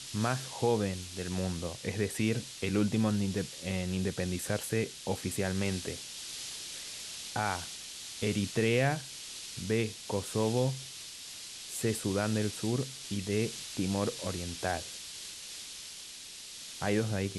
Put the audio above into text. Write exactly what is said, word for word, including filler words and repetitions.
más joven del mundo, es decir, el último en, inde en independizarse oficialmente. A. Eritrea, B. Kosovo, C. Sudán del Sur y D. Timor Oriental. Hay dos de ahí que